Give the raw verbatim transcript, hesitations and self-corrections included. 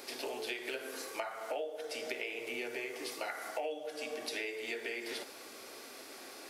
te ontwikkelen, maar ook type één diabetes, maar ook type twee diabetes.